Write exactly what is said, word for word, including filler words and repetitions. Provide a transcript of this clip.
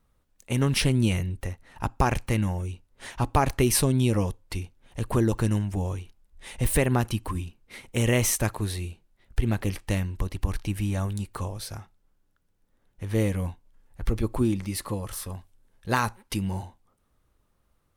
E non c'è niente, a parte noi, a parte i sogni rotti e quello che non vuoi. E fermati qui e resta così, prima che il tempo ti porti via ogni cosa. È vero, è proprio qui il discorso. L'attimo.